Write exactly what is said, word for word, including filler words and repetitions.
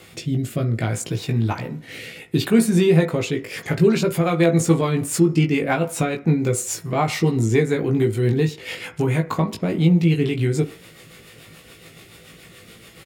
Team von geistlichen Laien. Ich grüße Sie, Herr Koschik. Katholischer Pfarrer werden zu wollen zu D D R-Zeiten, das war schon sehr, sehr ungewöhnlich. Woher kommt bei Ihnen die religiöse